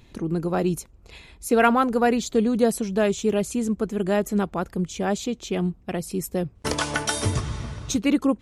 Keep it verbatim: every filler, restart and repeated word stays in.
Трудно говорить. Североман говорит, что люди, осуждающие расизм, подвергаются нападкам чаще, чем расисты. Четыре крупные